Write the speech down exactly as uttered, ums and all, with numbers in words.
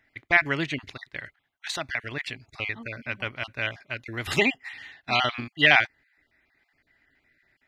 Like Bad Religion played there. I saw Bad Religion play at the at the at the at the Rivoli. Um, yeah.